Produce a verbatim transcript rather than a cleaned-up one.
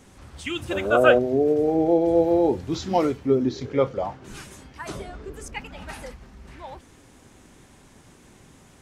気をつけてください。Oh, doucement le, le, le cyclope là.